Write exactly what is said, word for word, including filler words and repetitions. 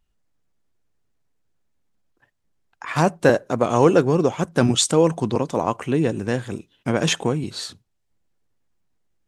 حتى ابقى اقول لك برضو، حتى مستوى القدرات العقلية اللي داخل ما بقاش كويس.